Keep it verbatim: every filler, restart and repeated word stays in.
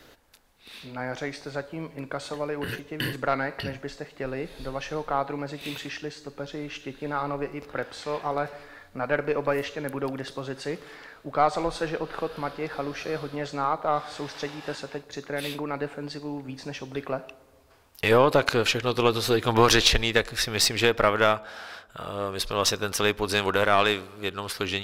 Na jaře jste zatím inkasovali určitě víc branek, než byste chtěli. Do vašeho kádru mezi tím přišli stopeři Štětina a nově i Prepsl, ale na derby oba ještě nebudou k dispozici. Ukázalo se, že odchod Matěje Chaluše je hodně znát a soustředíte se teď při tréninku na defenzivu víc než obvykle? Jo, tak všechno tohle, co teď bylo řečený, tak si myslím, že je pravda. My jsme vlastně ten celý podzim odehráli v jednom složení